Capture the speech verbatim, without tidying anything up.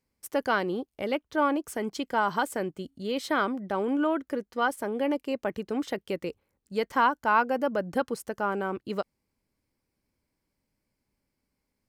पुस्तकानि एलेक्ट्रानिक् सञ्चिकाः सन्ति येषां डौन्लोड् कृत्वा सङ्गणके पठितुं शक्यते, यथा कागदबद्धपुस्तकानाम् इव।